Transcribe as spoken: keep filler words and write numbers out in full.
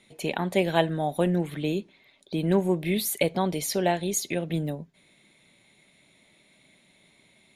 été intégralement renouvelés, les nouveaux bus étant des Solaris Urbino.